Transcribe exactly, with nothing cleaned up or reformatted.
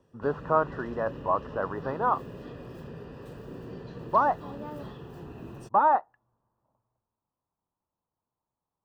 this country that fucks everything up. But, but,